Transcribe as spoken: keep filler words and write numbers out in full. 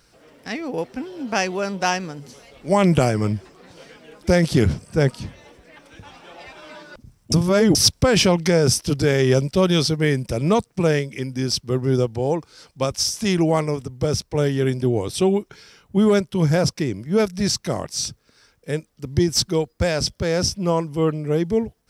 I open by one diamond. One diamond. Thank you. Thank you. The very special guest today, Antonio Sementa, not playing in this Bermuda Bowl, but still one of the best players in the world. So we went to ask him, you have these cards, and the bids go pass, pass, non-vulnerable.